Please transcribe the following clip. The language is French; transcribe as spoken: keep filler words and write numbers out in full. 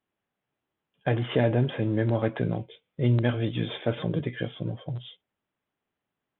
Alicia Adams a une mémoire étonnante et une merveilleuse façon de décrire son enfance.